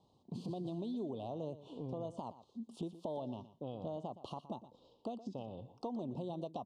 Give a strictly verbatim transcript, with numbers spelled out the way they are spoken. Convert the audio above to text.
มันยังไม่อยู่แล้วเลยโทรศัพท์ฟลิปโฟนอ่ะโทรศัพท์พับอ่ะก็ก็เหมือนพยายามจะกลับ